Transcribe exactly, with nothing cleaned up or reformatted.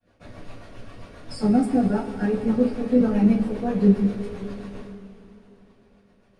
Son mastaba a été retrouvé dans la nécropole de Lille.